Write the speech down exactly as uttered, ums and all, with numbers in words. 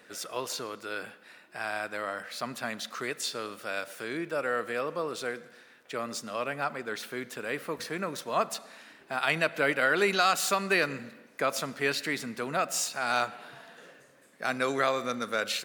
There's also the uh, there are sometimes crates of uh, food that are available. Is there? John's nodding at me. There's food today, folks. Who knows what? Uh, I nipped out early last Sunday and got some pastries and donuts. Uh, I know, rather than the veg,